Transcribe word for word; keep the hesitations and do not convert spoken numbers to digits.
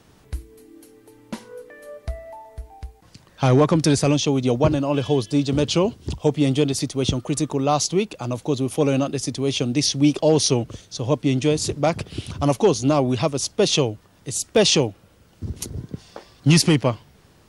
Hi, welcome to the Salon Show with your one and only host, D J Metro. Hope you enjoyed the situation critical last week. And of course, we're following up the situation this week also. So hope you enjoy, sit back. And of course, now we have a special, a special newspaper